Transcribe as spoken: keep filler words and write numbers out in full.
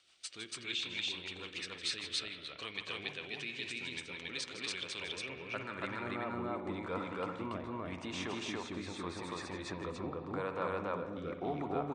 Стоит помещение Европейского Союза. Кроме того, это единственный мегаполис, который расположен одновременно на берегах реки Дунай. Ведь еще в тысяча восемьсот семидесятом году города и Обуга